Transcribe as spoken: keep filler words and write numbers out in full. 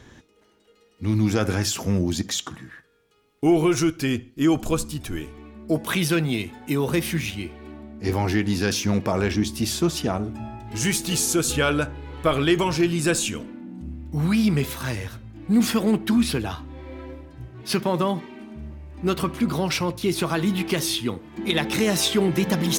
Nous nous adresserons aux exclus, aux rejetés et aux prostituées, aux prisonniers et aux réfugiés. Évangélisation par la justice sociale. Justice sociale par l'évangélisation. Oui, mes frères, nous ferons tout cela. Cependant, notre plus grand chantier sera l'éducation et la création d'établissements